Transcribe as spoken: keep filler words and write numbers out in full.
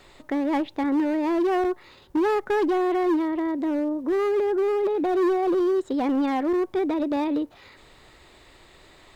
Esta noia Nyako jara nyara dau Gule gule dari alis Yam nyarupe dari belis